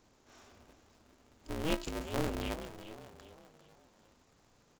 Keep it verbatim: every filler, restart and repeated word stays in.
мне телефона нет